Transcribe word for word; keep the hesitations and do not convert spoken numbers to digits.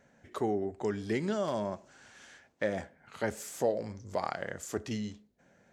kunne gå længere af reformveje, fordi